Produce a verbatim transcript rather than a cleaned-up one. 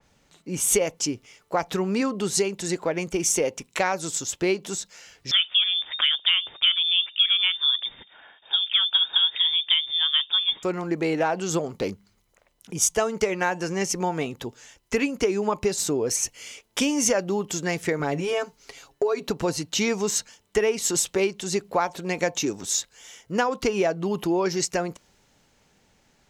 e sete, quatro mil duzentos e quarenta e sete casos suspeitos. Foram liberados ontem. Estão internadas nesse momento trinta e uma pessoas, quinze adultos na enfermaria, oito positivos, três suspeitos e quatro negativos. Na U T I adulto hoje estão